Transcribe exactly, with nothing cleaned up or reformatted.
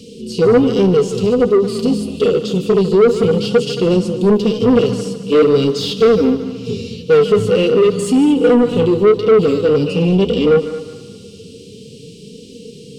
Sorry, Ernest Tagebuch liest zum Philosophen und Schriftsteller Gunther Enders, ehemals Stern, welches er im Exil in Hollywood im Jahre neunzehnhunderteinundachtzig